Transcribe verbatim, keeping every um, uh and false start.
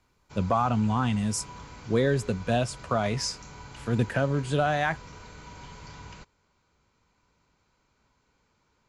The bottom line is, where's the best price for the coverage that I act